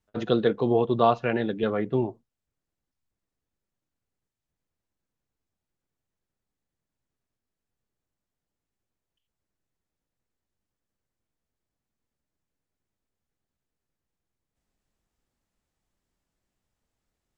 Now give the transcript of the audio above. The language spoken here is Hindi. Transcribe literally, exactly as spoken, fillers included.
आजकल तेरे को बहुत उदास रहने लग गया भाई तू।